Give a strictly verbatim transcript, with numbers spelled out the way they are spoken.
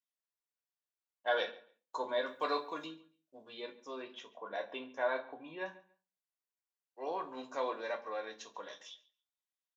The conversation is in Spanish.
A ver, comer brócoli cubierto de chocolate en cada comida o nunca volver a probar el chocolate.